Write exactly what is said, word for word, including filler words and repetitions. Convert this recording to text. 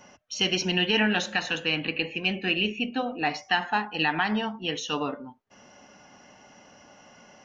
Se disminuyeron los casos de enriquecimiento ilícito, la estafa, el amaño y el soborno.